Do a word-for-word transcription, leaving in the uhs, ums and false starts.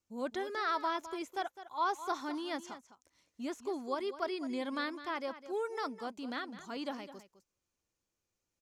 होटलमा आवाजको स्तर असहनीय छ, यसको वरिपरि निर्माण कार्य पूर्ण गतिमा भइरहेको छ।